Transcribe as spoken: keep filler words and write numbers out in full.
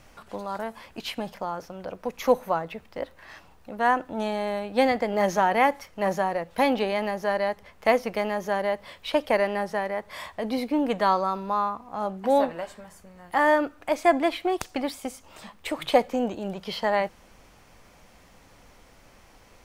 bunları içmək lazımdır. Bu çox vacibdir. Və e, yenə də nəzarət, nəzarət, pəncəyə nəzarət, təzyiqə nəzarət, şəkərə nəzarət, düzgün qidalanma, bu əsəbləşməsinlər. Ə, əsəbləşmək bilirsiniz çox çətindir indiki şərait.